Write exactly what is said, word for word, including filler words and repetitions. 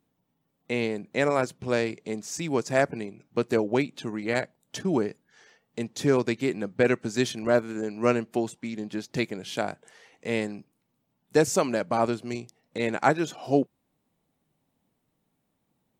and analyze play and see what's happening, but they'll wait to react to it until they get in a better position rather than running full speed and just taking a shot. And that's something that bothers me. And I just hope